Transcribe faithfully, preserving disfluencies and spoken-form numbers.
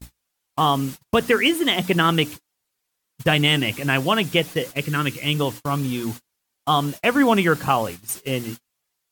Um, but there is an economic dynamic, and I want to get the economic angle from you. Um, every one of your colleagues, and